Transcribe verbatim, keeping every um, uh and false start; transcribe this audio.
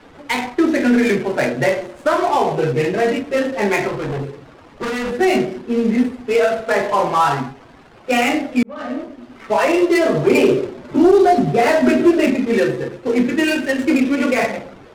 active secondary lymphocytes, that some of the dendritic cells and macrophages present in this Peyer's patch or marge can even find their way through the gap between the epithelial cells. So epithelial cells के बीच में जो gap है